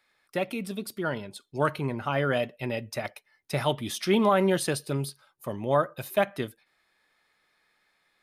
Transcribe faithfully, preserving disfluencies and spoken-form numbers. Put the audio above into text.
Decades of experience working in higher ed and ed tech to help you streamline your systems for more effective